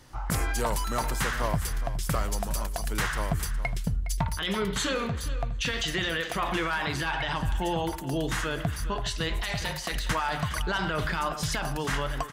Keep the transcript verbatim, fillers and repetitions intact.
Yo, me have to set off. Starting on my up, I feel let off. And in room two, Church is dealing with it properly right. He's out. They have Paul Woolford, Huxley, X X X Y, Lando Cal, Seb Wilbur.